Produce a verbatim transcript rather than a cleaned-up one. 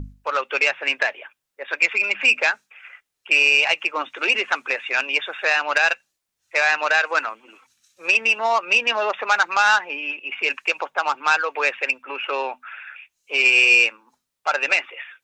por la autoridad sanitaria. ¿Eso qué significa? Que hay que construir esa ampliación y eso se va a demorar, se va a demorar, bueno, mínimo mínimo dos semanas más y, y si el tiempo está más malo puede ser incluso eh, un par de meses.